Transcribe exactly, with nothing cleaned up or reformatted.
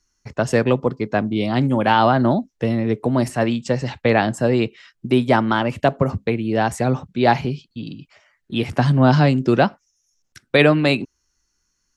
hacerlo porque también añoraba, ¿no? Tener como esa dicha, esa esperanza de, de llamar esta prosperidad hacia los viajes y, y estas nuevas aventuras, pero me,